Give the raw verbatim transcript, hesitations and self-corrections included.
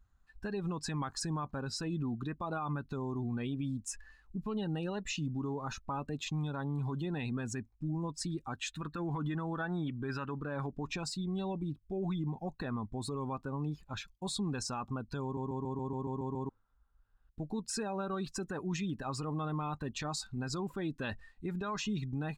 Tedy v noci maxima Perseidu, kdy padá meteorů nejvíc. Úplně nejlepší budou až páteční ranní hodiny. Mezi půlnocí a čtvrtou hodinou raní by za dobrého počasí mělo být pouhým okem pozorovatelných až osmdesát meteorů. Pokud si ale roj chcete užít a zrovna nemáte čas, nezoufejte. I v dalších dnech